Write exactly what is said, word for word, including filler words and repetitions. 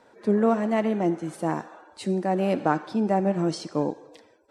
돌로 하나를 만드사 중간에 막힌 담을 허시고